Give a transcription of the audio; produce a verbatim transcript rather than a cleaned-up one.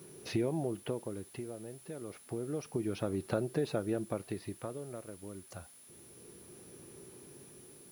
Zion multó colectivamente a los pueblos cuyos habitantes habían participado en la revuelta.